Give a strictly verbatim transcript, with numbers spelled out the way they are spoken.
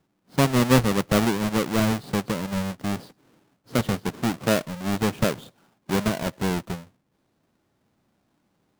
Some members of the public wondered why certain amenities, such as the food court and retail shops, were not operating.